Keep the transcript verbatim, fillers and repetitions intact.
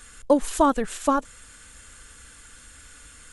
Oh, Father, Father.